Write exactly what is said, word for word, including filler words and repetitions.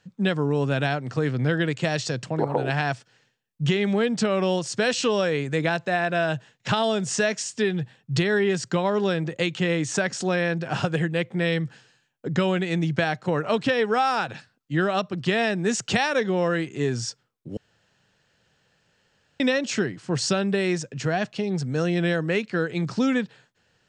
never rule that out in Cleveland. They're going to catch that twenty-one and a half game win total, especially they got that uh, Colin Sexton, Darius Garland, A K A Sexland, uh, their nickname, going in the backcourt. Okay, Rod, you're up again. This category is an entry for Sunday's DraftKings Millionaire Maker included